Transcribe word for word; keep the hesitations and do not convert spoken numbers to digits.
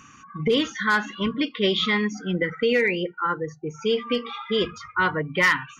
This has implications in the theory of the specific heat of a gas.